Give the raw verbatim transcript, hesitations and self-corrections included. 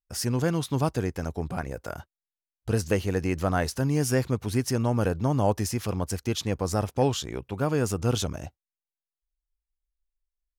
синове на основателите на компанията. През две хиляди и дванадесета ние заехме позиция номер едно на о ти си фармацевтичния пазар в Полша и от тогава я задържаме.